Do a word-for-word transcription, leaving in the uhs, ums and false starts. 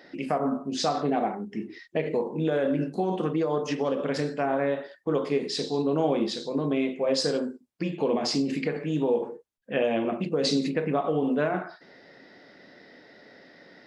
di fare un, un salto in avanti. Ecco, il, l'incontro di oggi vuole presentare quello che secondo noi, secondo me, può essere un piccolo ma significativo, eh, una piccola e significativa onda